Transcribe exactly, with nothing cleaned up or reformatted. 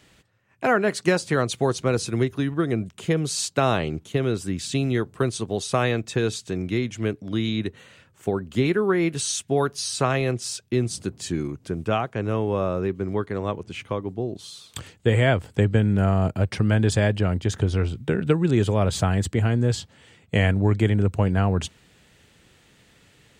And our next guest here on Sports Medicine Weekly, we bring in Kim Stein. Kim is the Senior Principal Scientist, Engagement Lead for Gatorade Sports Science Institute. And, Doc, I know uh, they've been working a lot with the Chicago Bulls. They have. They've been uh, a tremendous adjunct just because there's there, there really is a lot of science behind this. And we're getting to the point now where it's